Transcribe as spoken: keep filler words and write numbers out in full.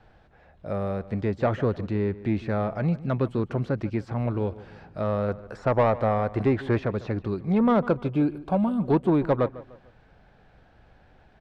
tinte jasho tinte pisha ani number two tromsa diki samlo sabata tinte swesha ba chekdu nima kap tu thoma gotu ikabla